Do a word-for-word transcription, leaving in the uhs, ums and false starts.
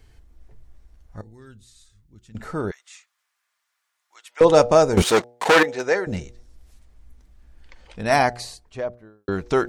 are words which encourage, which build up others according to their need. In Acts chapter thirteen,